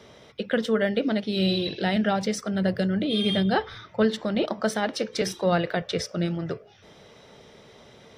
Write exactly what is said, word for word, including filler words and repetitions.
ఇక్కడ చూడండి మనకి లైన్ డ్రా చేసుకున్న దగ్గర నుండి ఈ విధంగా కొలుచుకొని ఒక్కసారి చెక్ చేసుకోవాలి కట్ చేసుకునే ముందు.